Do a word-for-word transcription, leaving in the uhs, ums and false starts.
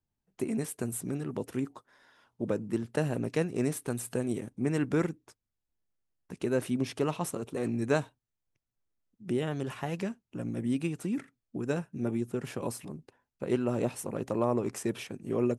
انستنس من البطريق وبدلتها مكان انستنس تانية من البرد، ده كده في مشكلة حصلت، لأن ده بيعمل حاجة لما بيجي يطير وده ما بيطيرش أصلا. فإيه اللي هيحصل؟ هيطلع له اكسبشن يقول لك